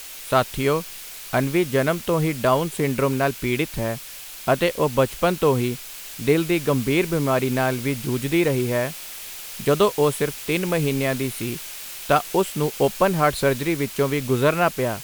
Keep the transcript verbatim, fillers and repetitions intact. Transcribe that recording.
ਸਾਥੀਓ, ਅਨਵੀ ਜਨਮ ਤੋਂ ਹੀ ਡਾਊਨ ਸਿੰਡਰੋਮ ਨਾਲ ਪੀੜਿਤ ਹੈ ਅਤੇ ਉਹ ਬਚਪਨ ਤੋਂ ਹੀ ਦਿਲ ਦੀ ਗੰਭੀਰ ਬਿਮਾਰੀ ਨਾਲ ਵੀ ਜੂਝਦੀ ਰਹੀ ਹੈ। ਜਦੋਂ ਉਹ ਸਿਰਫ ਤਿੰਨ ਮਹੀਨਿਆਂ ਦੀ ਸੀ ਤਾਂ ਉਸ ਨੂੰ ਓਪਨ ਹਾਰਟ ਸਰਜਰੀ ਵਿੱਚੋਂ ਵੀ ਗੁਜ਼ਰਨਾ ਪਿਆ।